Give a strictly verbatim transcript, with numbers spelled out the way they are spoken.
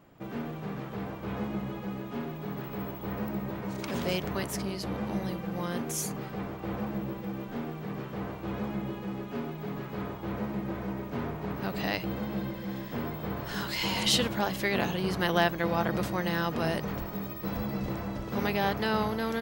Evade points can use only once. Okay. Okay, I should have probably figured out how to use my lavender water before now, but... Oh my god, no, no, no.